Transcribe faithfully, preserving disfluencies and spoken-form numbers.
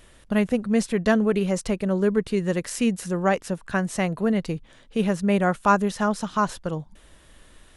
But I think Mister Dunwoody has taken a liberty that exceeds the rights of consanguinity. He has made our father's house a hospital."